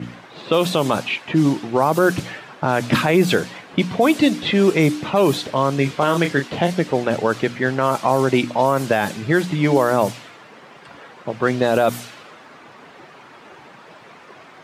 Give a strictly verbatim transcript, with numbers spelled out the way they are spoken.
so, so much to Robert uh, Kaiser. He pointed to a post on the FileMaker Technical Network if you're not already on that. And here's the U R L. I'll bring that up.